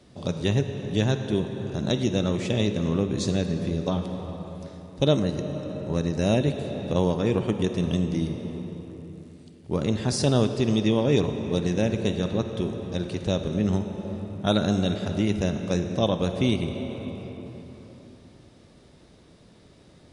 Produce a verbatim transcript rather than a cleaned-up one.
وقد جهدت أن أجد له شاهدا ولو بإسناد فيه ضعف فلم أجد، ولذلك فهو غير حجة عندي، وإن حسنه الترمذي وغيره، ولذلك جردت الكتاب منه على أن الحديث قد اضطرب فيه